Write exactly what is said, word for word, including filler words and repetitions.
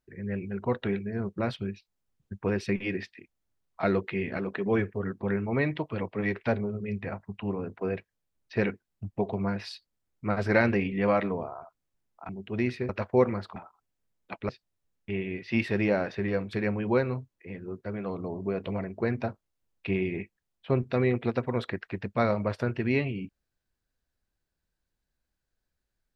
en el, en el corto y el medio plazo es de poder seguir este, a lo que, a lo que voy por el, por el momento, pero proyectar nuevamente a futuro, de poder ser un poco más, más grande y llevarlo a, a como tú dices, plataformas como la plaza. Eh, sí, sería, sería, sería muy bueno, eh, lo- también lo, lo voy a tomar en cuenta, que son también plataformas que, que te pagan bastante bien y